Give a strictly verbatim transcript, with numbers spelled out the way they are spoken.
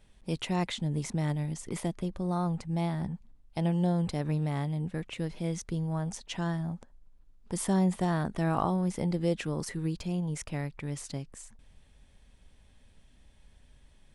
The attraction of these manners is that they belong to man, and are known to every man in virtue of his being once a child. Besides that, there are always individuals who retain these characteristics.